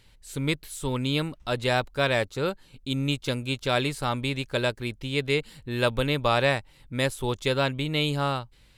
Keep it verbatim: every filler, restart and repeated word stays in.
Smithsonian अजैबघरै च इन्नी चंगी चाल्ली सांभी दी कलाकृतियें दे लब्भने बारै में सोचे दा बी नेईं हा।